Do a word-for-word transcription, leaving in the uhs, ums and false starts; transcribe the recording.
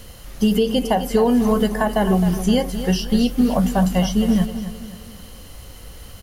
Die Vegetation wurde katalogisiert, beschrieben und von verschiedenen